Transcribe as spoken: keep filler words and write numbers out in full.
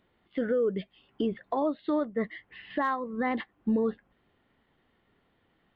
This road is also the southernmost